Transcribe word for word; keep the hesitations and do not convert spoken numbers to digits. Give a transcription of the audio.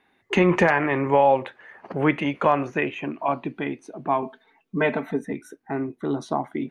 King Tan involved witty conversation or debates about metaphysics and philosophy.